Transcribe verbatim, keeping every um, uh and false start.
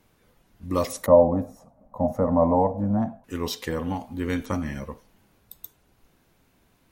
Blazkowicz conferma l'ordine e lo schermo diventa nero.